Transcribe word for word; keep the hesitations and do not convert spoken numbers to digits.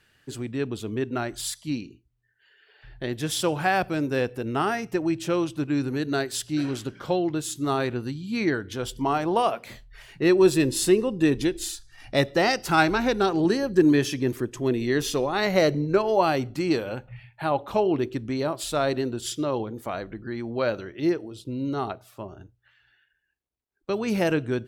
we did was a midnight ski. And it just so happened that the night that we chose to do the midnight ski was the coldest night of the year. Just my luck. It was in single digits. At that time, I had not lived in Michigan for twenty years, so I had no idea how cold it could be outside in the snow in five degree weather. It was not fun. But we had a good